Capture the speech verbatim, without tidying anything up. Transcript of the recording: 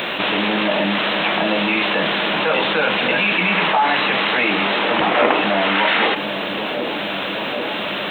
and and then use it. So, so if you if you could banish a freeze from the dictionary, what